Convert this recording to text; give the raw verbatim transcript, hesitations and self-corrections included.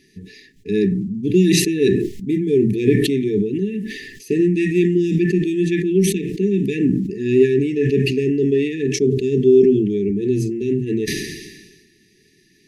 E, bu da işte bilmiyorum, garip geliyor bana. Senin dediğin muhabbete dönecek olursak da ben e, yani yine de planlamayı çok daha doğru buluyorum. En azından hani